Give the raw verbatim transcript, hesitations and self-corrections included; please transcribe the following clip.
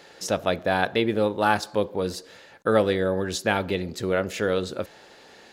stuff like that. Maybe the last book was earlier and we're just now getting to it. I'm sure it was a